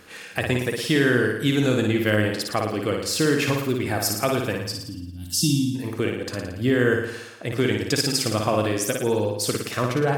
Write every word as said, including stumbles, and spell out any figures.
I think that here, even though the new variant is probably going to surge, hopefully we have some other things, including the vaccine, including the time of year, including the distance from the holidays, that will sort of counteract